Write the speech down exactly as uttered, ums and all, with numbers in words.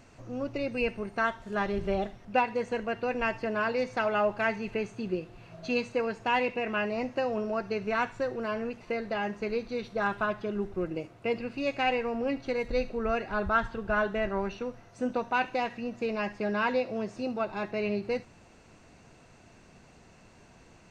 Nu trebuie purtat la revers doar de sărbători naționale sau la ocazii festive, ci este o stare permanentă, un mod de viață, un anumit fel de a înțelege și de a face lucrurile. Pentru fiecare român, cele trei culori, albastru, galben, roșu, sunt o parte a ființei naționale, un simbol al perenității